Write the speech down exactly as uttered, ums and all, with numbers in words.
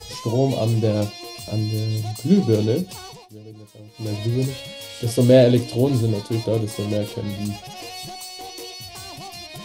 Strom an der, an der Glühbirne, wir reden jetzt von der Glühbirne, desto mehr Elektronen sind natürlich da, desto mehr können die